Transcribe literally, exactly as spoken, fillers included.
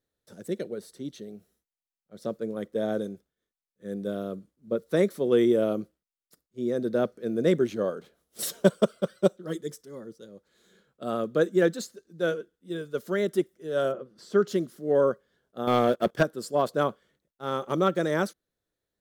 I think it was teaching or something like that. And and uh, but thankfully, um, he ended up in the neighbor's yard, right next door. So, uh, but you know, just the you know the frantic uh, searching for uh, a pet that's lost. Now, uh, I'm not going to ask